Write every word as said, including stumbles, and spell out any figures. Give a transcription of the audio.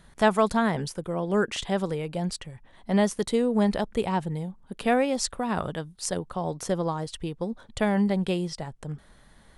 Several times the girl lurched heavily against her, and as the two went up the avenue, a curious crowd of so-called civilized people turned and gazed at them.